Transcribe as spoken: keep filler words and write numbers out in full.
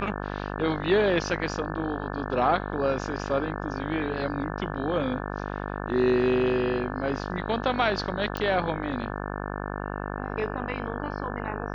Eu via essa questão do, do Drácula, essa história inclusive é muito boa, né? E... Mas me conta mais, como é que é a Romênia? Eu também nunca soube nada